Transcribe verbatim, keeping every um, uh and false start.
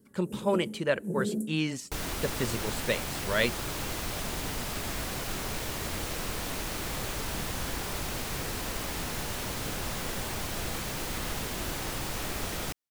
component to that, of course, is the physical space, right?